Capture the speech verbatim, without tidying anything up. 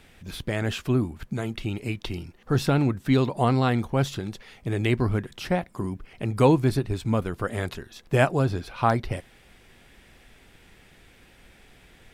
The Spanish flu, nineteen eighteen. Her son would field online questions in a neighborhood chat group and go visit his mother for answers. That was as high-tech.